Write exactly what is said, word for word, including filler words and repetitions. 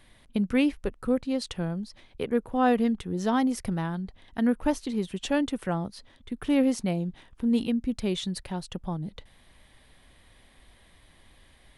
In brief but courteous terms, it required him to resign his command, and requested his return to France to clear his name from the imputations cast upon it.